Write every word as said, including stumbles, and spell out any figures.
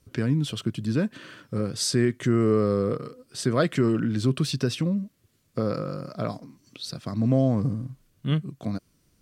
Perrine, sur ce que tu disais, euh, c'est que euh, c'est vrai que les autocitations, euh, alors ça fait un moment euh, mmh. qu'on a